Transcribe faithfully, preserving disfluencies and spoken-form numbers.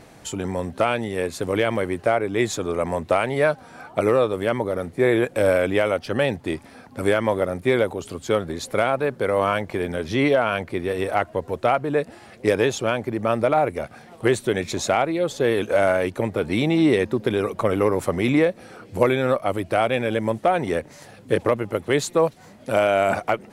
Sulle montagne, se vogliamo evitare l'esodo dalla montagna, allora dobbiamo garantire eh, gli allacciamenti, dobbiamo garantire la costruzione di strade, però anche di energia, anche di acqua potabile e adesso anche di banda larga. Questo è necessario se eh, i contadini e tutte le, con le loro famiglie vogliono abitare nelle montagne e proprio per questo eh,